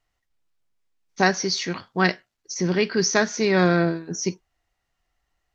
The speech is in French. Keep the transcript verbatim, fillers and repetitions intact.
Ça, c'est sûr. Ouais, c'est vrai que ça, c'est euh, c'est